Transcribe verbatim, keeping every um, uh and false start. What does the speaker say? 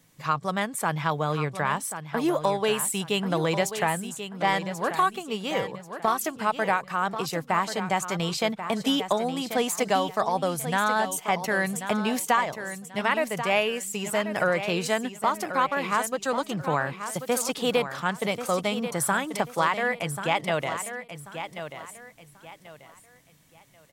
Compliments on how well you're dressed? Are you always seeking the latest trends? Then we're talking to you. Boston Proper dot com is your fashion destination and the only place to go for all those nods, head turns, and new styles. No matter the day, season, or occasion, Boston Proper has what you're looking for. Sophisticated, confident clothing designed to flatter and get noticed.